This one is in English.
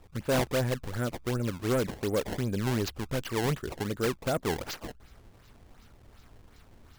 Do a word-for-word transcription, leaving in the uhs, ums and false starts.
In fact, I had perhaps borne him a grudge for what seemed to me his perpetual interest in the great capitalist.